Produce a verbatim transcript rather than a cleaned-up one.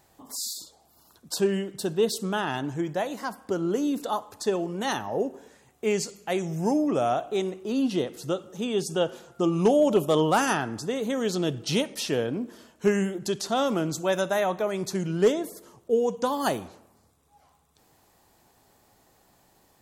to, to this man who they have believed up till now is a ruler in Egypt, that he is the, the lord of the land. Here is an Egyptian who determines whether they are going to live or die.